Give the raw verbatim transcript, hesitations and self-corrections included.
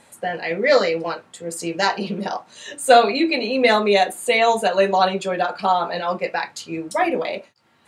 then I really want to receive that email. So you can email me at sales at leilani joy dot com and I'll get back to you right away.